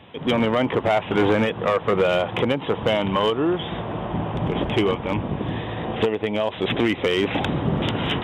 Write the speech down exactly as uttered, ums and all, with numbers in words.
The only run capacitors in it are for the condenser fan motors. There's two of them. So everything else is three-phase.